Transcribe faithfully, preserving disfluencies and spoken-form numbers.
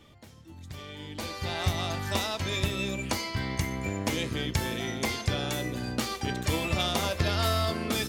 והבאתן את כל האדם